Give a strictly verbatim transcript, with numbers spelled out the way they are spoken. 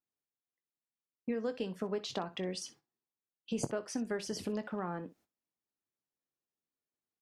You're looking for witch doctors. He spoke some verses from the Quran.